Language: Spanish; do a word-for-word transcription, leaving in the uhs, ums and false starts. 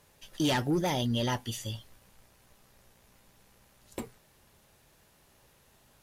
y aguda en el ápice.